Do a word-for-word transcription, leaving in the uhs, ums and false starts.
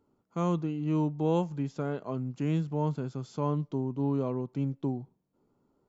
how did you both decide on James Bond as a song to do your routine to